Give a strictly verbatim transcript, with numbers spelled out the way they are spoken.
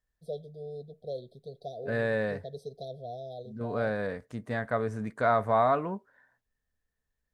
episódio do, do prédio, que tem, o, ca- o- tem a É, cabeça de cavalo e do, tal. é, que tem a cabeça de cavalo.